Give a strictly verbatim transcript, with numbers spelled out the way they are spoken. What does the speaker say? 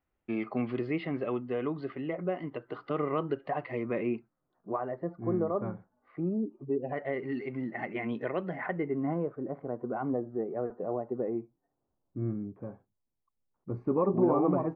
الكونفرزيشنز او الديالوجز في اللعبه انت بتختار الرد بتاعك هيبقى ايه، وعلى اساس كل امم رد فاهم. في ب- ه- ال- ال- يعني الرد هيحدد النهايه في الاخر هتبقى عامله ازاي او او هتبقى ايه. امم فاهم. بس برضو ولو انا هم بحس